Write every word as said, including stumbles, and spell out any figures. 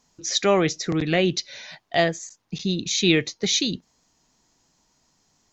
stories to relate as he sheared the sheep.